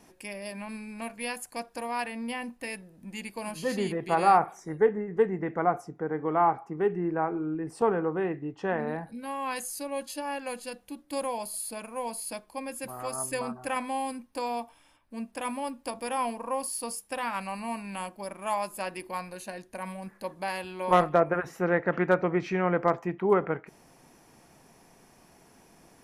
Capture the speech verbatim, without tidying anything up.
che non, non riesco a trovare niente di Vedi dei riconoscibile. palazzi, vedi, vedi dei palazzi per regolarti, vedi la- il sole lo vedi, N- c'è? No, è solo cielo, c'è tutto rosso, è rosso, è come se fosse Mamma. un tramonto, un tramonto però un rosso strano, non quel rosa di quando c'è il tramonto bello. Guarda, deve essere capitato vicino alle parti tue perché